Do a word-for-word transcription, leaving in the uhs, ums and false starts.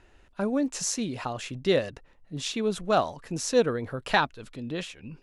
I went to see how she did, and she was well considering her captive condition.